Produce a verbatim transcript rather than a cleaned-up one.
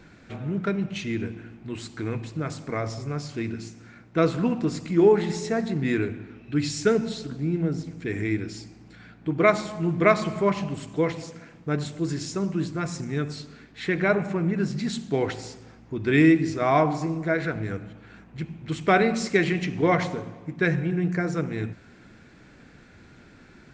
Nunca mentira, nos campos, nas praças, nas feiras, das lutas que hoje se admira, dos santos Limas e Ferreiras. No braço, no braço forte dos Costas, na disposição dos nascimentos, chegaram famílias dispostas, Rodrigues, Alves em engajamento, de, dos parentes que a gente gosta e terminam em casamento.